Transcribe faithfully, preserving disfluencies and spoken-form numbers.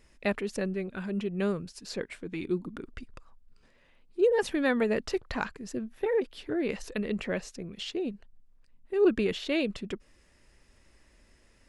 after sending a hundred gnomes to search for the Oogaboo people. You must remember that Tik-Tok is a very curious and interesting machine. It would be a shame to...